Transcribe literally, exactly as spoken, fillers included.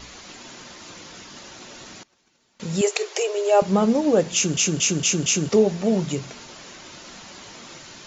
Если ты меня обманула, чу-чу-чу-чу-чу, то будет.